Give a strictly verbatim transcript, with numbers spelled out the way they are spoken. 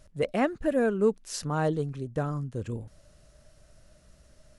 The emperor looked smilingly down the room.